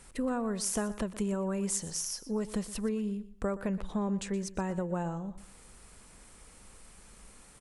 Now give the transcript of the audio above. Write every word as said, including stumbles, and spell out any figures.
Two hours south of the oasis, with the three broken palm trees by the well.